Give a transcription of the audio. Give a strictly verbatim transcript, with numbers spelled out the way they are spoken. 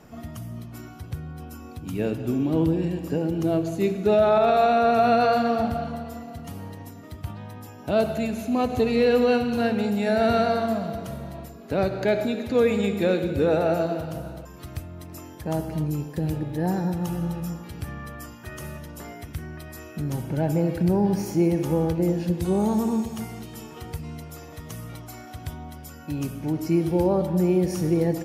Я думал, это навсегда, а ты смотрела на меня так, как никто и никогда. Как никогда. Но промелькнул всего лишь год, и путеводный свет